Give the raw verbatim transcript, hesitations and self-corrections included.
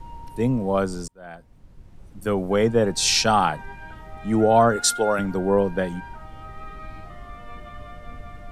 Thing was is that the way that it's shot, you are exploring the world that you